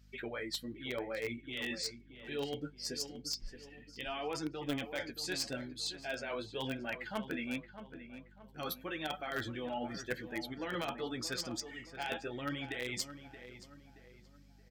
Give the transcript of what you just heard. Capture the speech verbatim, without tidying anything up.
takeaways from E O A is build systems. You know, I wasn't building effective systems as I was building my company. I was putting out fires and doing all these different things. We learned about building systems at the Learning Days